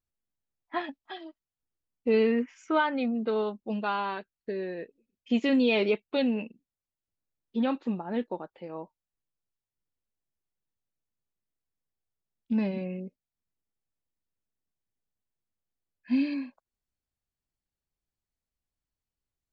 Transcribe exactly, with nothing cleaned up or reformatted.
그 수아님도 뭔가 그 디즈니의 예쁜 기념품 많을 것 같아요. 네.